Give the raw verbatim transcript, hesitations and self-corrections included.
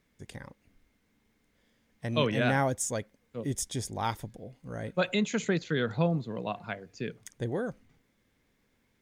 account. And, oh, yeah. and now it's like, oh. it's just laughable, right? But interest rates for your homes were a lot higher too. They were.